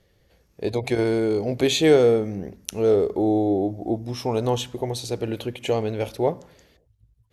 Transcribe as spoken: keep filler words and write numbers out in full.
Et donc, euh, on pêchait euh, euh, au, au bouchon là. Non, je sais plus comment ça s'appelle le truc que tu ramènes vers toi.